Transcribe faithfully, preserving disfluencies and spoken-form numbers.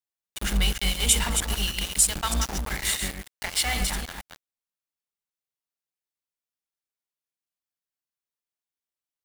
就是没也许他们可以有一些帮助或者是改善一下的。